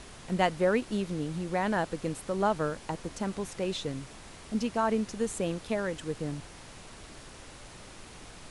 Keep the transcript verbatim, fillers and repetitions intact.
And that very evening he ran up against the lover at the temple station, and he got into the same carriage with him.